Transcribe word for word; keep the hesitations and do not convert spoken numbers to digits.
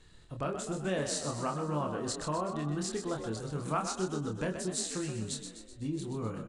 About the base of Rana Radha is carved in mystic letters that are vaster than the beds of streams these words.